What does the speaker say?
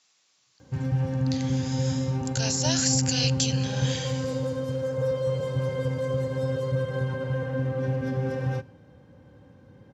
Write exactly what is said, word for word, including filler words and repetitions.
Казахское кино.